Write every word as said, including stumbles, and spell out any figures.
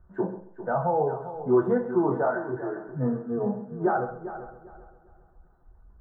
种，然后有些植物下就是那那种压的压的。